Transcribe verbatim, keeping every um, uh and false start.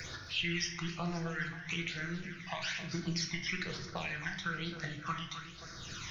She is the honorary patron of the Institute of Biomatter and Politics.